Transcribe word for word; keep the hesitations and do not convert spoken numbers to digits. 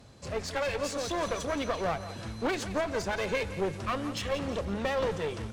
Excalibur, it was the sword, that's one you got right. Which brothers had a hit with Unchained Melody?